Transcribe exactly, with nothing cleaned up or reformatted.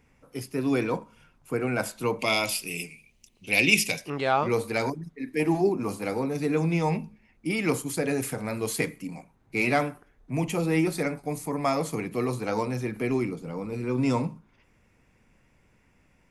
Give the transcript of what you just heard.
este duelo fueron las tropas eh, realistas, Ya. los dragones del Perú, los dragones de la Unión y los húsares de Fernando séptimo, que eran, muchos de ellos eran conformados, sobre todo los dragones del Perú y los dragones de la Unión,